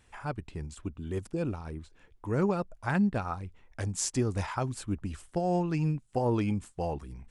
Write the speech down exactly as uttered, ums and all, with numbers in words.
inhabitants would live their lives, grow up and die, and still the house would be falling, falling, falling.